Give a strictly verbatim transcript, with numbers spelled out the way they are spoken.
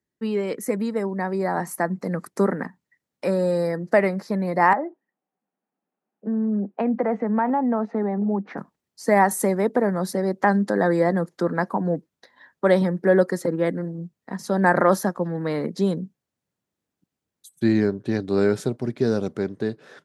vive- se vive una vida bastante nocturna. Eh, pero en general, mm, entre semana no se ve mucho. O sea, se ve, pero no se ve tanto la vida nocturna como, por ejemplo, lo que sería en una zona rosa como Medellín. Sí, entiendo. Debe ser porque de repente,